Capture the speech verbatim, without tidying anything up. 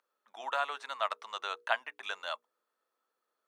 ഗൂഢാലോചന നടത്തുന്നത് കണ്ടിട്ടില്ലെന്ന്